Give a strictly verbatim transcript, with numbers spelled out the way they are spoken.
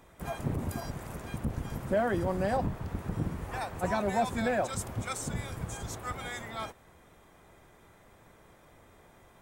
Barry, you want a nail? Yeah, I got a rusty nail. Just, just see it. It's discriminating on.